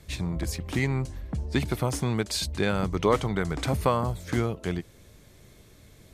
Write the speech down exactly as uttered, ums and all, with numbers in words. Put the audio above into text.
Disziplinen sich befassen mit der Bedeutung der Metapher für Religion.